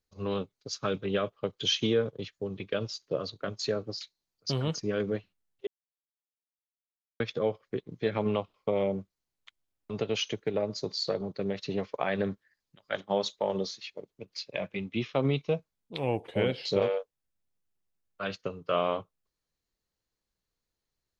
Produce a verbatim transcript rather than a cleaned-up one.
nur das halbe Jahr praktisch hier. Ich wohne die ganze, also ganz Jahres, das Mhm. ganze Jahr über. Ich möchte auch, wir, wir haben noch ähm, andere Stücke Land sozusagen und da möchte ich auf einem noch ein Haus bauen, das ich halt mit Airbnb vermiete Okay, und stark. äh, vielleicht dann da